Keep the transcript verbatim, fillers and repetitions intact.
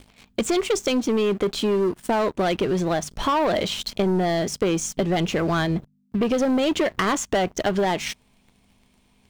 It's interesting to me that you felt like it was less polished in the space adventure one, because a major aspect of that sh-